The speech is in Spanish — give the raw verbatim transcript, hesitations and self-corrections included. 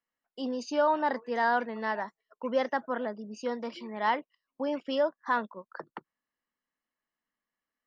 Inició una retirada ordenada, cubierta por la división del general Winfield Hancock.